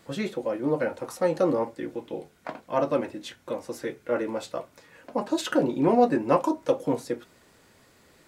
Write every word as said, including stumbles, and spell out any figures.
欲しい人が世の中にはたくさんいたんだなということを改めて実感させられました。まあ、確かに今までなかったコンセプ